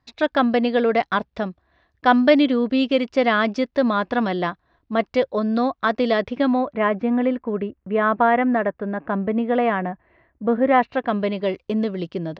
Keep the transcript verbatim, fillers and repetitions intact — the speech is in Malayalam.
രാഷ്ട്രകമ്പനികളുടെ അർത്ഥം കമ്പനി രൂപീകരിച്ച രാജ്യത്ത് മാത്രമല്ല, മറ്റ് ഒന്നോ അതിലധികമോ രാജ്യങ്ങളിൽ കൂടി വ്യാപാരം നടത്തുന്ന കമ്പനികളെയാണ് ബഹുരാഷ്ട്രകമ്പനികൾ എന്ന് വിളിക്കുന്നത്.